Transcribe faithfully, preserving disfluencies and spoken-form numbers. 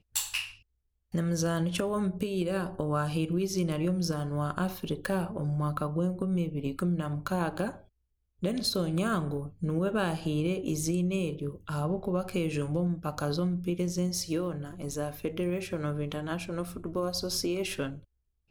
Namuzaani w'omupiira owahirwe izina ry'omuzaani wa Africa omu mwaka gw'enkumi ibiri ikumi na mukaaga, Denis Onyango niwe bahiire izina eryo ahabw'okuba akejumba omu mpaka z'omupiira ez'ensi yoona eza Federation of International Football Association